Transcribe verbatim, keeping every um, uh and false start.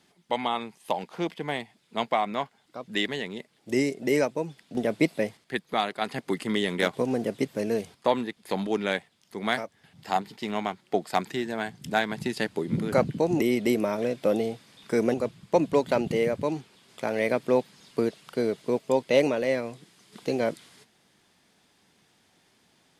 ประมาณสองคืบใช่ไหมน้องปาล์มเนาะครับดีไหมอย่างนี้ดีดีครับผมมันจะพิษไปผิดกว่าการใช้ปุ๋ยเคมีอย่างเดียวเพราะมันจะพิษไปเลยต้นสมบูรณ์เลยถูกไหมถามจริงๆเรามาปลูกสามที่ใช่ไหมได้ไหมที่ใช้ปุ๋ยพืชกับผมดีดีมากเลยตอนนี้คือมันกับผมปลูกสามที่ครับผมครั้งแรกก็ปลูกปืดคือปลูกปลูกแตงมาแล้วถึงกับ